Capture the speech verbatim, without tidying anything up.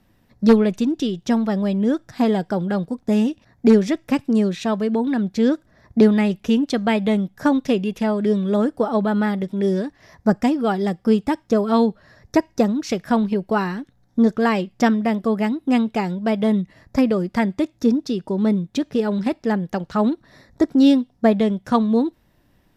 Dù là chính trị trong và ngoài nước hay là cộng đồng quốc tế, đều rất khác nhiều so với bốn năm trước. Điều này khiến cho Biden không thể đi theo đường lối của Obama được nữa và cái gọi là quy tắc châu Âu chắc chắn sẽ không hiệu quả. Ngược lại, Trump đang cố gắng ngăn cản Biden thay đổi thành tích chính trị của mình trước khi ông hết làm tổng thống. Tất nhiên, Biden không muốn